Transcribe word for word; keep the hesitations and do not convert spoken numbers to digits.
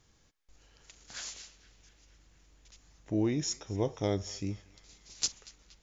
поиск вакансий